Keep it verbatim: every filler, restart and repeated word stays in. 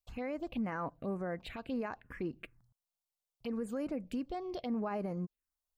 carry the canal over Chakayat Creek. It was later deepened and widened